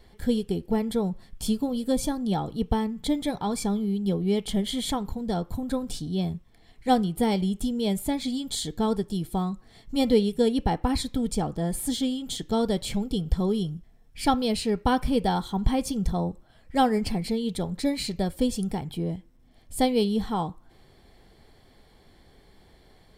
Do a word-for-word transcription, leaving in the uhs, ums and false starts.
可以给观众提供一个像鸟一般真正翱翔于纽约城市上空的空中体验，让你在离地面三十英尺高的地方，面对一个一百八十度角的四十英尺高的穹顶投影，上面是 八 K 的航拍镜头，让人产生一种真实的飞行感觉。三月一号